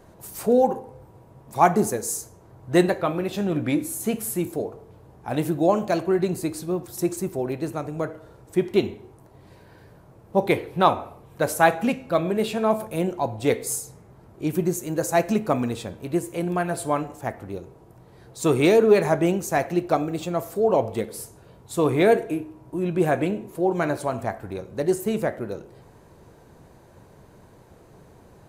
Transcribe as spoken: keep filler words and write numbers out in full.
four vertices, then the combination will be six C four, and if you go on calculating six C four, it is nothing but fifteen. Okay, now the cyclic combination of n objects, if it is in the cyclic combination, it is n minus one factorial. So here we are having cyclic combination of four objects. So here it we will be having four minus one factorial, that is three factorial.